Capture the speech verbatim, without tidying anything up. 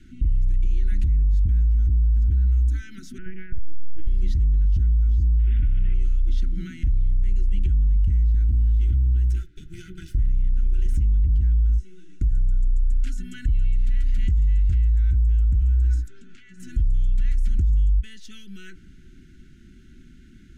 I swear to God, we sleep in a trap house. New York, we shop in Miami. In Vegas, we gambling cash out. They rapper play tough, but we always ready and don't really see what the cap was. Put some money on your head, head, head, head. I feel heartless. Ten to four legs on the snow, bitch, oh my.